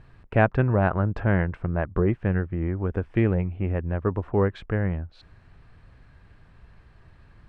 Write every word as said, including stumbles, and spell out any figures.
Captain Rattlin turned from that brief interview with a feeling he had never before experienced.